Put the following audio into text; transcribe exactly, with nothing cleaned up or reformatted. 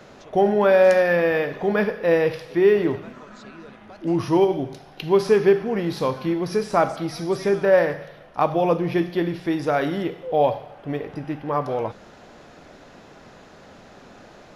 como é, como é, é feio o jogo, que você vê por isso, ó, que você sabe que se você der a bola do jeito que ele fez aí, ó, tentei tomar a bola.